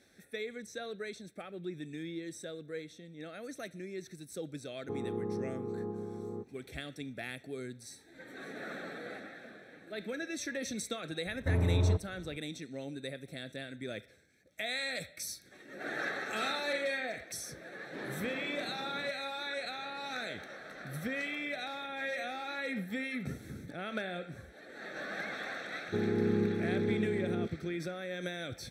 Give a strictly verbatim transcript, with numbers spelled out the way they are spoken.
Favorite celebration is probably the New Year's celebration. You know, I always like New Year's because it's so bizarre to me that we're drunk, we're counting backwards. Like, when did this tradition start? Did they have it back in ancient times, like in ancient Rome? Did they have the countdown and be like, X, I X, V I I I, V I I V. I'm out. Happy New Year, Hoppocles. I am out.